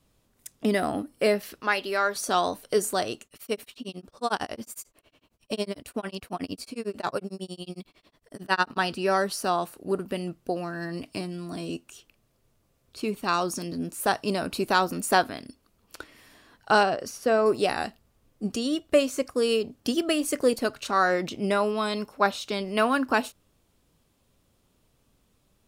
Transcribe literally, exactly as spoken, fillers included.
you know, if my D R self is like fifteen plus in twenty twenty-two, that would mean that my D R self would have been born in like two thousand seven, you know, two thousand seven. Uh, so yeah, D basically, D basically took charge. No one questioned, no one questioned